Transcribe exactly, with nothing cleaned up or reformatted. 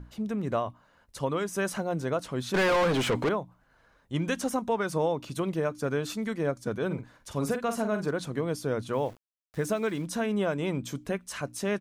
힘듭니다. 전월세 상한제가 절실해요 해주셨고요. 임대차 삼법에서 기존 계약자든 신규 계약자든 전세가 상한제를 적용했어야죠. 대상을 임차인이 아닌 주택 자체에